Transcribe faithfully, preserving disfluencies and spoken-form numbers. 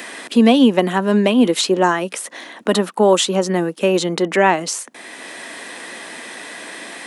He may even have a maid if she likes, but of course she has no occasion to dress.